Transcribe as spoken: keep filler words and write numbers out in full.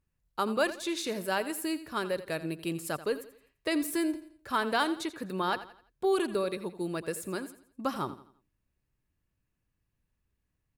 امبر چہِ شہزادِ سۭتۍ خانٛدر کرنہٕ کِنۍ سپٕژ تٔمۍ سٕنٛدۍ خانٛدانچہِ خدمات پوٗرٕ دورِ حکوٗمتَس منٛز بہم۔